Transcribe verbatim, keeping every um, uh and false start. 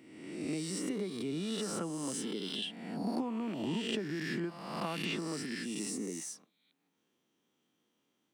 Mecliste de gereğince savunması gerekir. Bu konunun grupça görüşülüp tartışılması düşüncesindeyiz.